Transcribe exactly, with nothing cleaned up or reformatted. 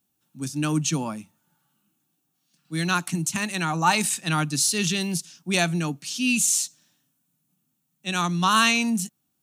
with no joy. We are not content in our life and our decisions. We have no peace in our mind